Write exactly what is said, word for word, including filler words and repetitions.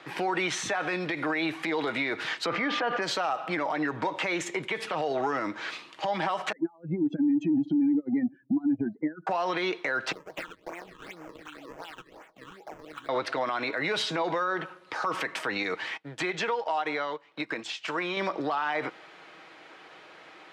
forty-seven degree field of view. So if you set this up, you know, on your bookcase, it gets the whole room. Home health technology, which I mentioned just a minute ago, again, monitors air quality, air temperature. Oh, what's going on here? Are you a snowbird? Perfect for you. Digital audio, you can stream live